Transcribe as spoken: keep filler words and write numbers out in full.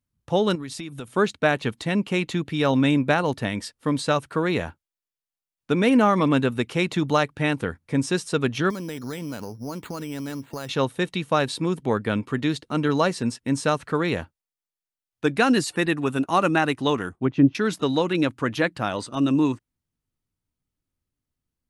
Poland received the first batch of ten K two P L main battle tanks from South Korea. The main armament of the K two Black Panther consists of a German-made Rheinmetall one twenty millimeter L fifty-five smoothbore gun produced under license in South Korea. The gun is fitted with an automatic loader which ensures the loading of projectiles on the move.